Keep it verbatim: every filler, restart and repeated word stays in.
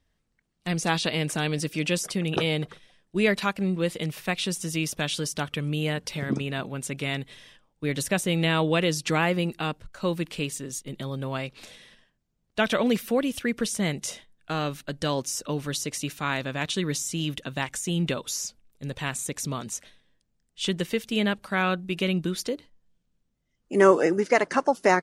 I'm Sasha Ann Simons. If you're just tuning in, we are talking with infectious disease specialist Doctor Mia Taormina once again. We are discussing now what is driving up COVID cases in Illinois. Doctor, only forty-three percent of adults over sixty-five have actually received a vaccine dose in the past six months. Should the fifty and up crowd be getting boosted? You know, we've got a couple factors